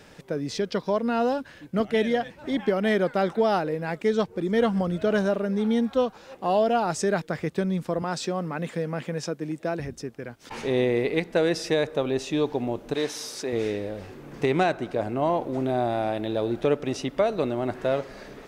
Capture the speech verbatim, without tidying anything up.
Esta dieciocho jornada no quería, y pionero tal cual, en aquellos primeros monitores de rendimiento, ahora hacer hasta gestión de información, manejo de imágenes satelitales, etcétera. Eh, esta vez se ha establecido como tres eh, temáticas, ¿no? Una en el auditorio principal, donde van a estar